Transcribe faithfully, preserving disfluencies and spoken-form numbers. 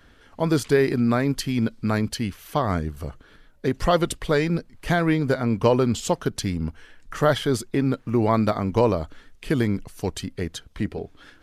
On this day in nineteen ninety-five, a private plane carrying the Angolan soccer team crashes in Luanda, Angola, killing forty-eight people.